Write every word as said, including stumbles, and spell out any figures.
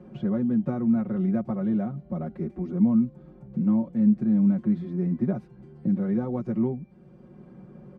se va a inventar una realidad paralela para que Puigdemont no entre en una crisis de identidad. En realidad, Waterloo